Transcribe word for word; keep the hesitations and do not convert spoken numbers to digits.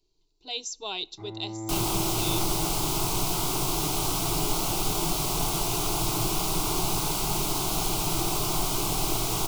Place white with S seventy-two.